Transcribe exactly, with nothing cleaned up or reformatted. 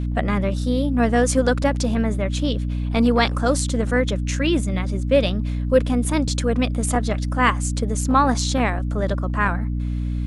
But neither he nor those who looked up to him as their chief, and who went close to the verge of treason at his bidding, would consent to admit the subject class to the smallest share of political power.